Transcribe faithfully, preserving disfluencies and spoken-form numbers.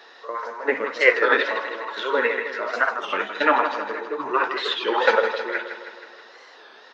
mõnikord see töös, et suveneeriks saada nähtavalt, enamus on tegelikult õhulahtist ja uksendamist.